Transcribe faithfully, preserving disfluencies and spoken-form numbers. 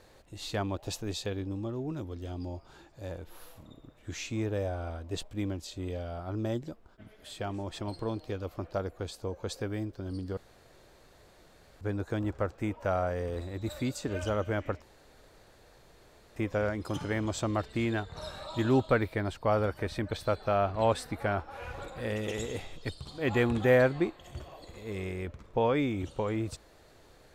Siamo testa di serie numero uno e vogliamo eh, riuscire ad esprimerci a, al meglio. Siamo, siamo pronti ad affrontare questo quest evento nel miglior. Sapendo che ogni partita è, è difficile, già la prima partita incontreremo San Martina di Lupari, che è una squadra che è sempre stata ostica e, ed è un derby, e poi, poi